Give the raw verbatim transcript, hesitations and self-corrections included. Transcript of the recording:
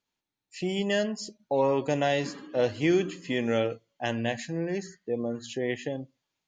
Fenians organized a huge funeral and nationalist demonstration.